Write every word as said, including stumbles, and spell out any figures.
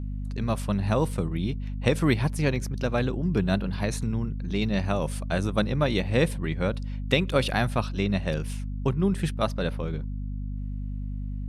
immer von Helfery. Helfery hat sich allerdings mittlerweile umbenannt und heißen nun Lene Health. Also wann immer ihr Helfery hört, denkt euch einfach Lene Health. Und nun viel Spaß bei der Folge.